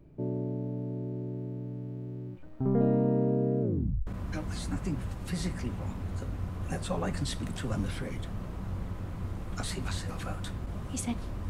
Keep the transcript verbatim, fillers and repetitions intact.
There's nothing physically wrong with them. That's all I can speak to, I'm afraid. I'll see myself out. He said